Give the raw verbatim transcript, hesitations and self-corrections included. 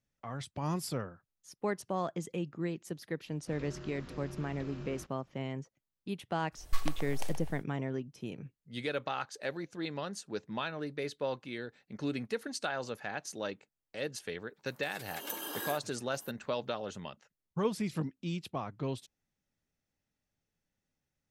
our sponsor. Sportsball is a great subscription service geared towards minor league baseball fans. Each box features a different minor league team. You get a box every three months with minor league baseball gear, including different styles of hats like Ed's favorite, the dad hat. The cost is less than twelve dollars a month. Proceeds from each box goes to